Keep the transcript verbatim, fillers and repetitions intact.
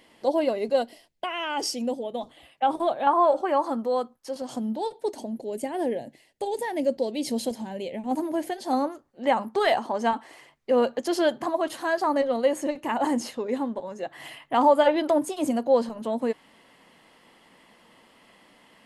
都会有一个大型的活动，然后然后会有很多就是很多不同国家的人都在那个躲避球社团里，然后他们会分成两队，好像有就是他们会穿上那种类似于橄榄球一样的东西，然后在运动进行的过程中会